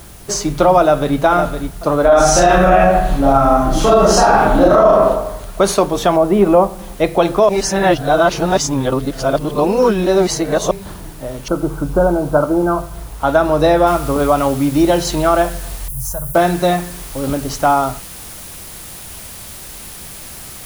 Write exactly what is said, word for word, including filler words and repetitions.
Si trova la verità, troverà sempre la, il suo avversario, l'errore. Questo possiamo dirlo? È qualcosa che se ne da nascere sarà tutto nulla dove si casò. Ciò che succede nel giardino, Adamo ed Eva dovevano obbedire al Signore. Il serpente ovviamente sta